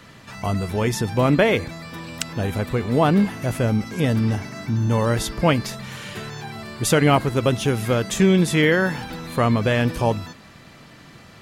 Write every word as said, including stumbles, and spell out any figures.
on the voice of Bombay, ninety-five point one F M in Norris Point. We're starting off with a bunch of uh, tunes here from a band called